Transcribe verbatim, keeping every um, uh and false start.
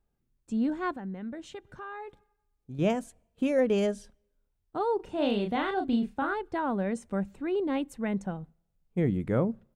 Do you have a membership card? Yes, here it is. Okay, that'll be five dollars for three nights rental. Here you go.